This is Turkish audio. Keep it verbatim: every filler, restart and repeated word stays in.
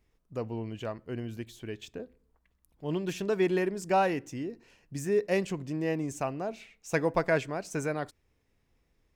da bulunacağım önümüzdeki süreçte. Onun dışında verilerimiz gayet iyi. Bizi en çok dinleyen insanlar Sagopa Kajmer, Sezen Aksu